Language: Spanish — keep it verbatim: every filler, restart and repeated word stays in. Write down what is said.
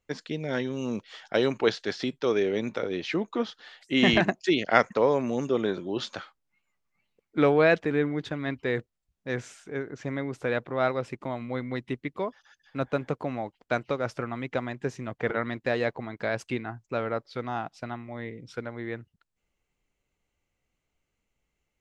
esquina hay un hay un puestecito de venta de chucos y sí, a todo mundo les gusta. Lo voy a tener mucho en mente. Es, eh, sí me gustaría probar algo así como muy, muy típico. No tanto como tanto gastronómicamente, sino que realmente haya como en cada esquina. La verdad suena, suena muy, suena muy bien.